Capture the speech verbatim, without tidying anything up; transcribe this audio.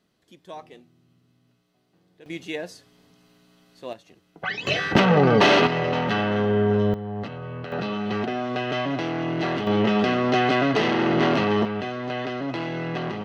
Keep talking. W G S, Celestion.